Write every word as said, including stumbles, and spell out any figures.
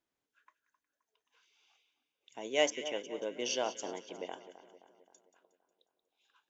а я сейчас буду обижаться на тебя